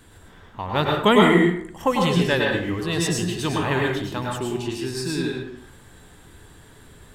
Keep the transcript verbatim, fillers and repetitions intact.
好，那关于后疫情时代的旅游这件事情，其实我们还有一题当初其实是